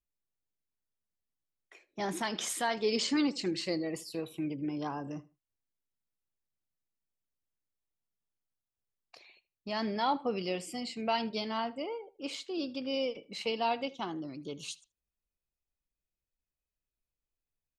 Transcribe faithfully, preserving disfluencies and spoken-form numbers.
Yani sen kişisel gelişimin için bir şeyler istiyorsun gibime geldi. Yani ne yapabilirsin? Şimdi ben genelde işle ilgili şeylerde kendimi geliştirdim.